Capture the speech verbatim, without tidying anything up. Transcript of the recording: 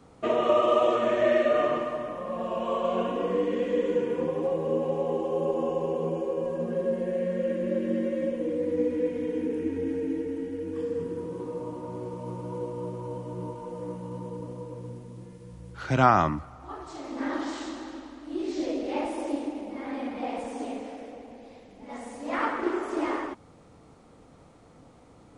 Chrám.